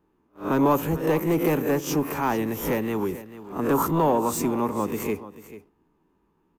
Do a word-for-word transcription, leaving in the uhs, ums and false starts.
Mae modd rhedeg neu gerdded trwy cae yn y lle newydd, ond ewch nôl os yw'n ormod i chi.